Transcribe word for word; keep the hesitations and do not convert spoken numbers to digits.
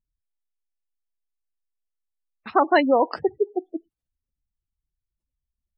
Ama yok.